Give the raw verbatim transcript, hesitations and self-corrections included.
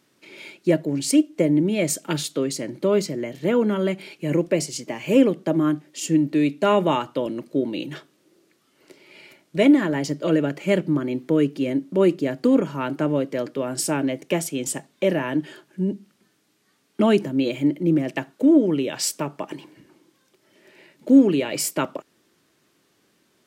Ja kun sitten mies astui sen toiselle reunalle ja rupesi sitä heiluttamaan, syntyi tavaton kumina. Venäläiset olivat Hermanin poikien, poikia turhaan tavoiteltuaan saaneet käsiinsä erään noitamiehen nimeltä Kuuliastapani. Kuuliaistapa.